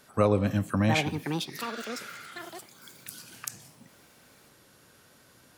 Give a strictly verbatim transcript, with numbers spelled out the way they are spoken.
relevant information. Relevant information.